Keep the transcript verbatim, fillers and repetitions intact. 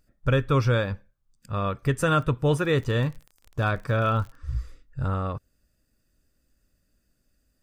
pretože keď sa na to pozriete, tak